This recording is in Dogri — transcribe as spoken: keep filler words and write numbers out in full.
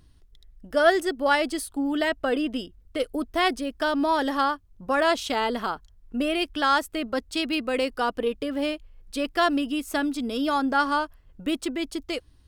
गर्ल्स बायज स्कूल ऐ पढ़ी दी ते उत्थै जेह्का म्हौल हा बड़ा शैल हा मेरे क्लास दे बच्चे बी बड़े कोआपरेटिव हे जेह्का मिगी समझ नेईं औंदा हा बिच्च बिच्च ते